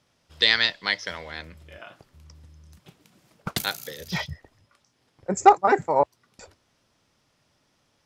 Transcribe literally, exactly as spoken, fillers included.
Damn it, Mike's gonna win. Yeah. That bitch. It's not my fault.